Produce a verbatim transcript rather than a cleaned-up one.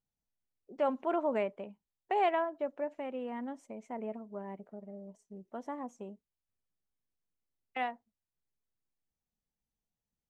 Son puros juguetes. Pero yo prefería, no sé, salir a jugar y correr así, cosas así. Pero,